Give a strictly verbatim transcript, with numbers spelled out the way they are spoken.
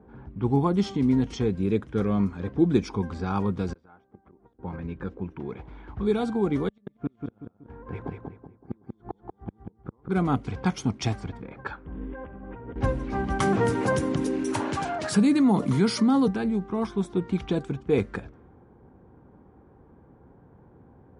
Dugogodišnjim inače direktorom Republičkog zavoda za zaštitu spomenika kulture. Ovi razgovori vođeni su preko programa pre tačno četvrt veka. Sad idemo još malo dalje u prošlost od tih četvrt veka.